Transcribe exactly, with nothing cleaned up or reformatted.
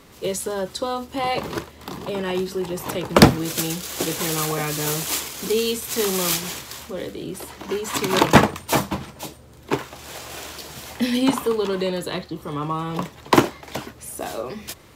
It's a twelve pack, and I usually just take them with me depending on where I go. These two, what are these? These two little, these two little dinners actually for my mom. So